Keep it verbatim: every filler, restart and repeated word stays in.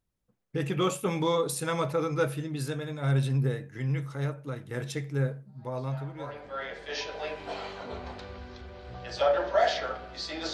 Peki dostum, bu sinema tadında film izlemenin haricinde günlük hayatla, gerçekle bağlantılı bir running very efficiently. It's under pressure. You see the